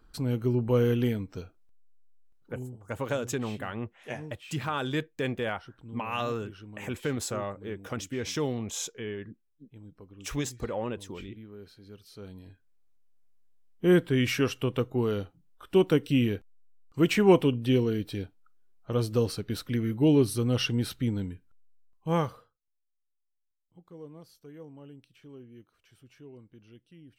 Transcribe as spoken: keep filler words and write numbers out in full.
sådan en golubaya lenta. Refereret til nogle gange, at de har lidt den der meget halvfemser øh, konspirations øh, twist på det overnaturlige. Это еще что такое? Кто такие? Вы чего тут делаете? Раздался пескливый голос за нашими спинами. Ах! Около нас стоял маленький человек в чесучевом пиджаке и в